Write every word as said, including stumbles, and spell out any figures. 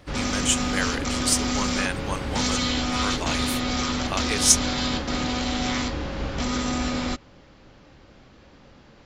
you mentioned marriage. It's the one man, one woman for life. Uh, it's